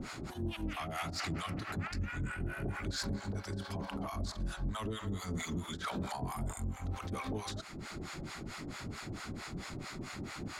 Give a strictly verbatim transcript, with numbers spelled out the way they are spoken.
I ask you not to continue listening to this podcast. Not only will you lose your mind, but you'll also